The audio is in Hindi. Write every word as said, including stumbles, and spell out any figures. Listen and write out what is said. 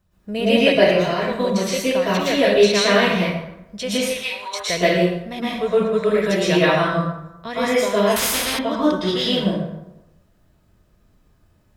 मेरे परिवार को मुझसे काफी अपेक्षाएं हैं, जिसके बोझ तले मैं घुट-घुट कर जी रहा हूँ और इस बात से मैं बहुत दुखी हूँ।